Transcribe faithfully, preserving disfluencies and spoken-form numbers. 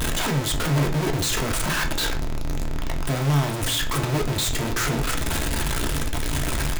The tombs could not witness to a fact. Their lives could witness to a truth.